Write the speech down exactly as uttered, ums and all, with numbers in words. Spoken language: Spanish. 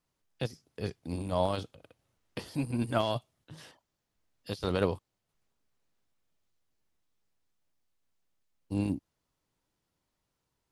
Es, es- no, es, no, es el verbo. Mm,